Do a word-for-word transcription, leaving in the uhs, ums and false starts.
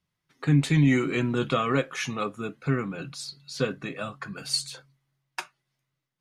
"Continue in the direction of the pyramids," said the alchemist.